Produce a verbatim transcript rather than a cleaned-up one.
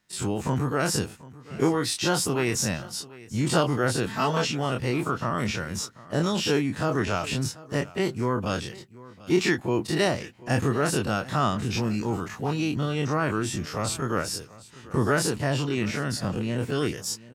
Tool from Progressive. It works just the way it sounds. You tell Progressive how much you want to pay for car insurance, and they'll show you coverage options that fit your budget. Get your quote today at Progressive dot com to join the over twenty-eight million drivers who trust Progressive. Progressive Casualty Insurance Company and Affiliates.